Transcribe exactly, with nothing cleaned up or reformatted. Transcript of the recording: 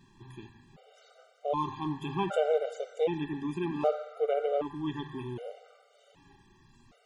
Okay. और हम जहाँ चाहे रह सकते हैं, लेकिन दूसरे मुल्क को रहने वालों को कोई हक नहीं है।